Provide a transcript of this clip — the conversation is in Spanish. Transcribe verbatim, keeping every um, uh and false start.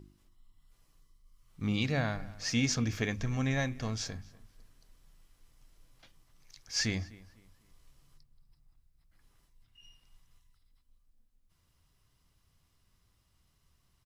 Mira, sí, son diferentes monedas entonces. Sí.